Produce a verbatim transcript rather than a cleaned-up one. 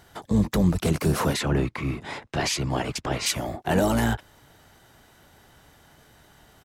On tombe quelquefois sur le cul, passez-moi l'expression. Alors là,